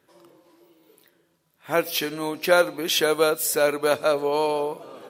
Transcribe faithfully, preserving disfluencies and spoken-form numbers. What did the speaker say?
هرچه نوکر بشود سر به هوا